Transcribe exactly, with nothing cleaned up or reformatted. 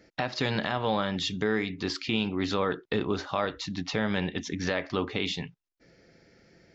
After an avalanche buried the skiing resort, it was hard to determine its exact location.